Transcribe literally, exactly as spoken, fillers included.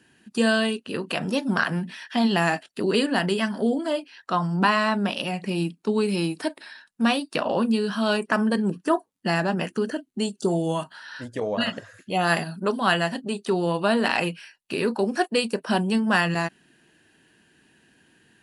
chơi, kiểu, cảm giác mạnh hay là chủ yếu là đi ăn uống ấy. Còn ba mẹ thì tui thì thích mấy chỗ như hơi tâm linh một chút, là ba mẹ tui thích đi chùa. Đi chùa hả? Yeah, đúng rồi, là thích đi chùa với lại, kiểu, cũng thích đi chụp hình nhưng mà là